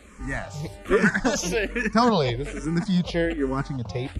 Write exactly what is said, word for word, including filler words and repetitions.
Yes. Totally. This is in the future. You're watching a tape.